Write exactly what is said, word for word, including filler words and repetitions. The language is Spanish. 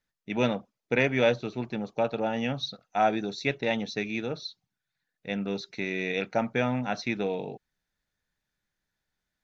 Y bueno, previo a estos últimos cuatro años, ha habido siete años seguidos en los que el campeón ha sido